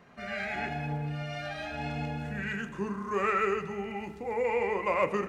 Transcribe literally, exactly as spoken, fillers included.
Chi creduto l'aver